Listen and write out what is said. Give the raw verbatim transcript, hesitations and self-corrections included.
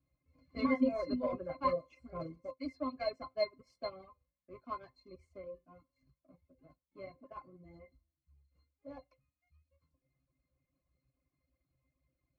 There is more at the bottom of that watch frame. This one goes up there with the star, but you can't actually see that. I'll put that. Yeah, put that one there. Look.